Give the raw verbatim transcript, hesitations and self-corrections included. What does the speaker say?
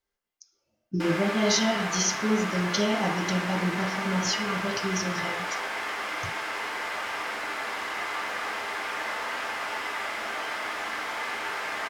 Les voyageurs disposent d'un quai avec un panneau d'information avec les horaires.